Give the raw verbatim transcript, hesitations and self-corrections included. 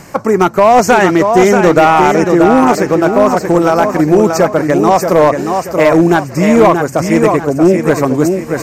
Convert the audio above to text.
La prima cosa prima emettendo cosa, da Rete uno, seconda cosa con, con la lacrimuccia, perché il nostro è un addio a questa sede che comunque sono due